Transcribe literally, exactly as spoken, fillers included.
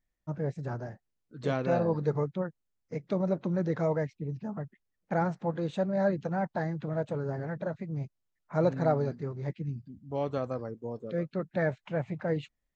वहाँ पे वैसे ज्यादा है। एक तो ज्यादा यार है। वो देखो, एक तो एक तो मतलब तुमने देखा होगा, एक्सपीरियंस क्या, बट ट्रांसपोर्टेशन में यार इतना टाइम तुम्हारा चला जाएगा ना ट्रैफिक में, हालत खराब हो हम्म। जाती होगी, है कि नहीं? बहुत ज्यादा भाई, बहुत तो ज्यादा। एक तो ट्रैफ, ट्रैफिक का इशू,